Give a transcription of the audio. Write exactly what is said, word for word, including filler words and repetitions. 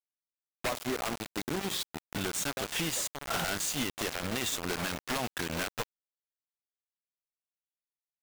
Le sacrifice a ainsi été ramené sur le même plan que n'importe